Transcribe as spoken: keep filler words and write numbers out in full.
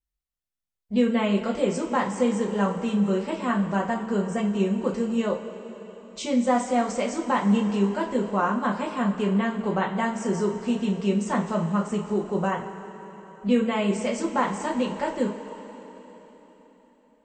Điều này có thể giúp bạn xây dựng lòng tin với khách hàng và tăng cường danh tiếng của thương hiệu. Chuyên gia ét e o sẽ giúp bạn nghiên cứu các từ khóa mà khách hàng tiềm năng của bạn đang sử dụng khi tìm kiếm sản phẩm hoặc dịch vụ của bạn. Điều này sẽ giúp bạn xác định các từ